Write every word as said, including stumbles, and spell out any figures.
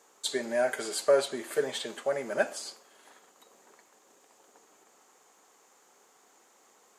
Spin now because it's supposed to be finished in twenty minutes.